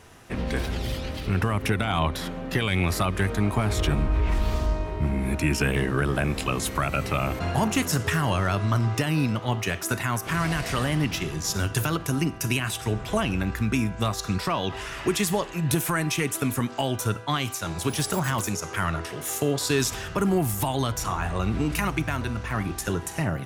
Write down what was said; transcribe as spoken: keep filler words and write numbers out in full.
It ruptured out, killing the subject in question. It is a relentless predator. Objects of power are mundane objects that house paranatural energies and have developed a link to the astral plane and can be thus controlled, which is what differentiates them from altered items, which are still housings of paranatural forces, but are more volatile and cannot be bound in the para-utilitarian.